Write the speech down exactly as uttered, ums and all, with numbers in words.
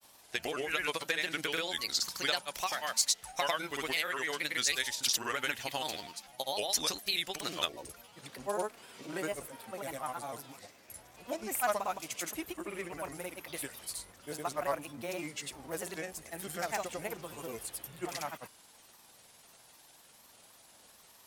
They boarded up abandoned buildings, cleaned up parks, hardened with area organizations to renovate homes, all to let people know. You can work, live, and play houses. When this type of church, people really want to make a difference. There's not going to engage residents and to help neighborhoods.